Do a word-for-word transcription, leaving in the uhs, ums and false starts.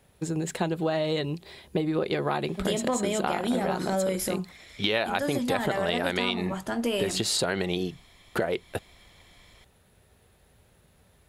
in this kind of way, and maybe what your writing processes are around that sort of thing. Yeah, I think definitely. I mean, there's just so many great